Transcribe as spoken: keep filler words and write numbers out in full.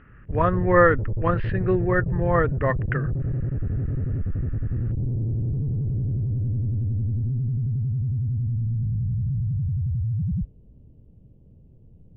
One word, one single word more, doctor.